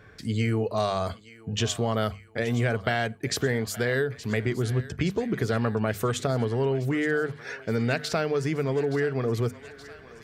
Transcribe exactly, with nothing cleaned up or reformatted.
you uh just wanna, and you had a bad experience there. So maybe it was with the people, because I remember my first time was a little weird, and the next time was even a little weird when it was with